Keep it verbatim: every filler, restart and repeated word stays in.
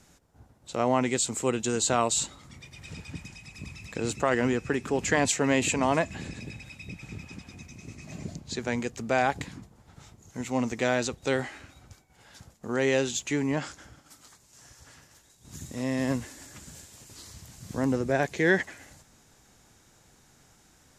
So I wanted to get some footage of this house because it's probably going to be a pretty cool transformation on it. See if I can get the back. There's one of the guys up there, Reyes Junior And run to the back here.